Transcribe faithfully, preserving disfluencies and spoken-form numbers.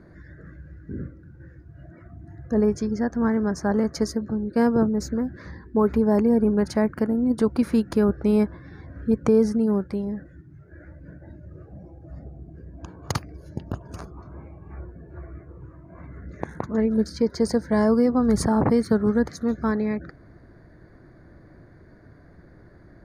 कलेजी के साथ हमारे मसाले अच्छे से भुन गए। अब हम इसमें मोटी वाली हरी मिर्च ऐड करेंगे, जो कि फीकी होती हैं, ये तेज़ नहीं होती हैं। हरी मिर्ची अच्छे से फ्राई हो गई। अब हम हिसाब से ज़रूरत इसमें पानी ऐड